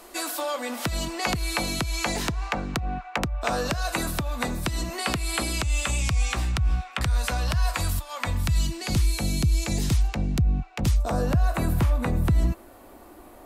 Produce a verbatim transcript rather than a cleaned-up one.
You for infinity, I love you for infinity, 'cause I love you for infinity, I love you for infinity.